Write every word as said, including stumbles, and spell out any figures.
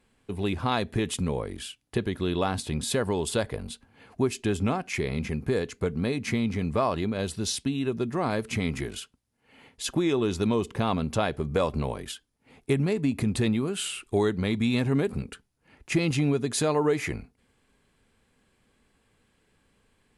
high-pitched noise, typically lasting several seconds, which does not change in pitch but may change in volume as the speed of the drive changes. Squeal is the most common type of belt noise. It may be continuous or it may be intermittent, changing with acceleration.